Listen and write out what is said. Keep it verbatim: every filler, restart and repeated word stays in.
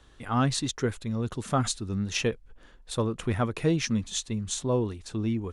The ice is drifting a little faster than the ship, so that we have occasionally to steam slowly to leeward.